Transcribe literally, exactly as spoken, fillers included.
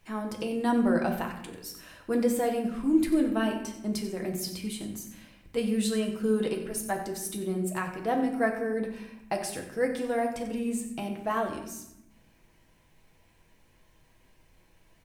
count a number of factors when deciding whom to invite into their institutions. They usually include a prospective student's academic record, extracurricular activities, and values.